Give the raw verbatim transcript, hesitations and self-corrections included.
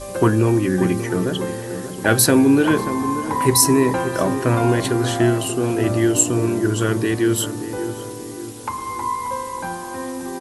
polinom gibi birikiyorlar. Ya sen bunları hepsini alttan almaya çalışıyorsun, ediyorsun, göz ardı ediyorsun.